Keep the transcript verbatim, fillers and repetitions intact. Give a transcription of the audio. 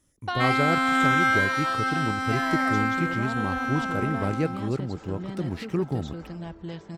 बाजार चु سانہِ گیلری خٲطرٕ منفرد تہٕ قۭمتی چیز محفوظ کرٕنۍ واریاہ غٲر متوقع تہٕ مشکل گوٚومُت۔